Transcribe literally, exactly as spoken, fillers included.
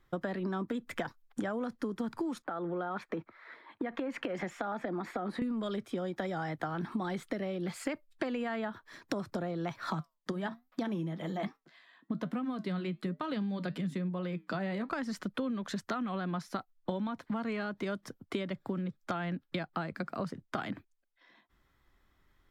Perinne on pitkä ja ulottuu tuhatkuusisataaluvulle asti, ja keskeisessä asemassa on symbolit, joita jaetaan maistereille seppeliä ja tohtoreille hattuja ja niin edelleen. Mutta promootioon liittyy paljon muutakin symboliikkaa, ja jokaisesta tunnuksesta on olemassa omat variaatiot tiedekunnittain ja aikakausittain.